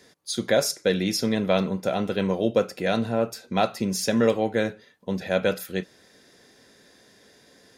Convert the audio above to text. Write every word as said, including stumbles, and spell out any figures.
Zu Gast bei Lesungen waren unter anderem Robert Gernhardt, Martin Semmelrogge und Herbert Fried.